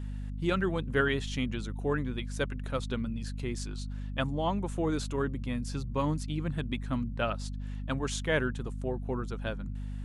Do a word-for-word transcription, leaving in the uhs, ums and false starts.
He underwent various changes according to the accepted custom in these cases, and long before this story begins, his bones even had become dust and were scattered to the four quarters of heaven.